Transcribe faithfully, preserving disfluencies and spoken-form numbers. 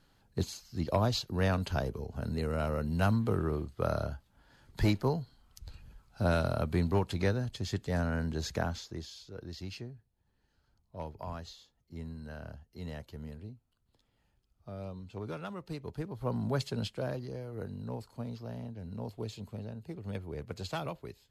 It's the ICE Roundtable, and there are a number of uh, people uh, have been brought together to sit down and discuss this uh, this issue of ICE in uh, in our community. Um, so we've got a number of people, people from Western Australia and North Queensland and Northwestern Queensland, people from everywhere. But to start off with,